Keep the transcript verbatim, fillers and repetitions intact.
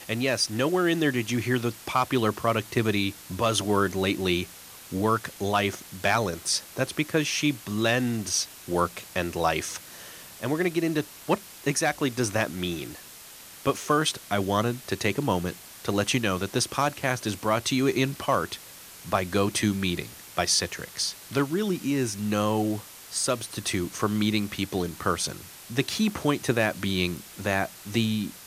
And yes, nowhere in there did you hear the popular productivity buzzword lately, work-life balance. That's because she blends work and life. And we're going to get into what exactly does that mean. But first, I wanted to take a moment to let you know that this podcast is brought to you in part by GoToMeeting by Citrix. There really is no substitute for meeting people in person. The key point to that being that the